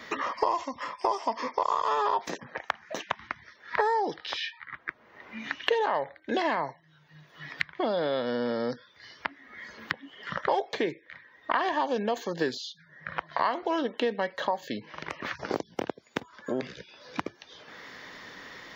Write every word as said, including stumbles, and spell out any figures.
Oh, oh, oh. Ouch. Get out now. Uh, okay, I have enough of this. I'm going to get my coffee.